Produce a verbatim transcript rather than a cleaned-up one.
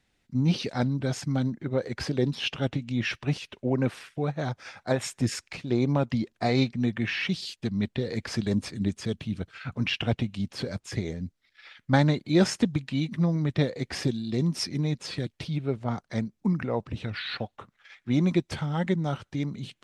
nicht an, dass man über Exzellenzstrategie spricht, ohne vorher als Disclaimer die eigene Geschichte mit der Exzellenzinitiative und Strategie zu erzählen. Meine erste Begegnung mit der Exzellenzinitiative war ein unglaublicher Schock. Wenige Tage nachdem ich